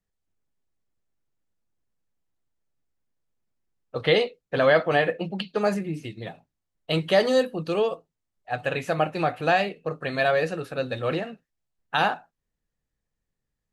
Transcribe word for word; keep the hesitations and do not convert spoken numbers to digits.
Ok, te la voy a poner un poquito más difícil. Mira, ¿en qué año del futuro aterriza Marty McFly por primera vez al usar el DeLorean? A,